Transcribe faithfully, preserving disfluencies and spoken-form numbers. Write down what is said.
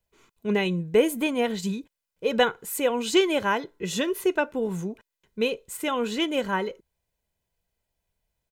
on a une baisse d'énergie, eh ben c'est en général, je ne sais pas pour vous, mais c'est en général